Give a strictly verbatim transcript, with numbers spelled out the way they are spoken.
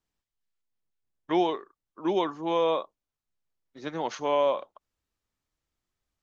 如果如果说，你先听我说，